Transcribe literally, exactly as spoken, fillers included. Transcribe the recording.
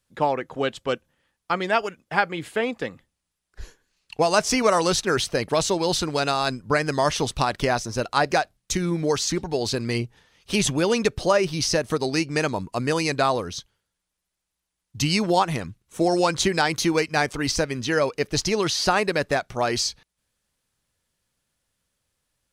called it quits. But, I mean, that would have me fainting. Well, let's see what our listeners think. Russell Wilson went on Brandon Marshall's podcast and said, I've got two more Super Bowls in me. He's willing to play, he said, for the league minimum, a million dollars. Do you want him? four one two, nine two eight, nine three seven zero. If the Steelers signed him at that price,